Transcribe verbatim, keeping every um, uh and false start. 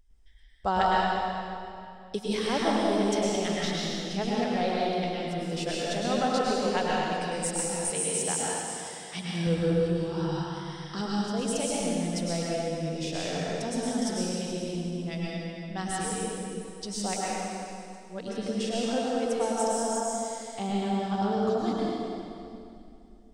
But if you haven't been taking action, if you haven't been writing and moving the show, which I know a bunch of people haven't because I say this stuff, I know who you are. Um, please take a moment to rate and review the show. It doesn't have to be anything, you know, massive. Just like what you think of the show, hopefully it's five stars, and a little comment.